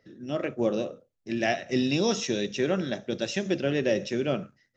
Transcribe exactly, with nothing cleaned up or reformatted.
no recuerdo, la, el negocio de Chevron, la explotación petrolera de Chevron